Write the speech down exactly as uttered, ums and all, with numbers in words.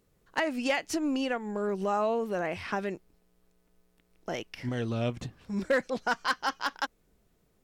I have yet to meet a Merlot that I haven't, like... Merloved? Merlot.